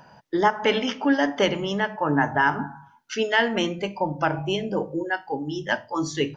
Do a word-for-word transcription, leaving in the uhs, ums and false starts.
La película termina con Adam finalmente compartiendo una comida con su ex